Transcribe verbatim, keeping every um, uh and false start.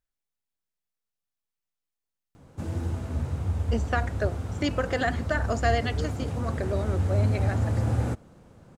Exacto. Sí, porque la neta, o sea, de noche sí como que luego me pueden llegar a sacar.